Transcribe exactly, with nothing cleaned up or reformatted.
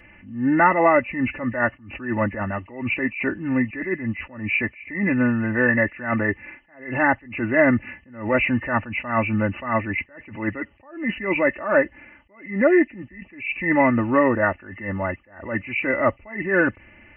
not a lot of teams come back from three one down. Now, Golden State certainly did it in twenty sixteen, and then in the very next round they had it happen to them in the Western Conference Finals and then Finals respectively. But part of me feels like, all right, well, you know you can beat this team on the road after a game like that. Like, just a, a play here